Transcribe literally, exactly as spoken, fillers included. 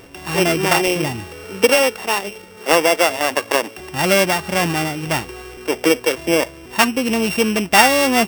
Anak Iba. Direwet Harais. Halo Bapak, Pak Krom. Halo Pak Krom, Anak Iba. Tuklit kosnya. Hang tu kena isim bentang